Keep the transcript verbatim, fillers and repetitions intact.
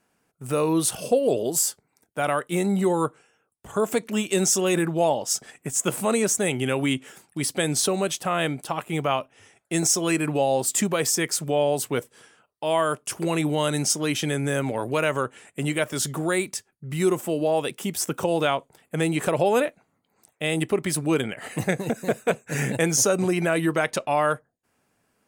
those holes that are in your perfectly insulated walls. It's the funniest thing. You know, we, we spend so much time talking about insulated walls, two by six walls with R twenty-one insulation in them or whatever. And you got this great, beautiful wall that keeps the cold out. And then you cut a hole in it and you put a piece of wood in there. And suddenly now you're back to R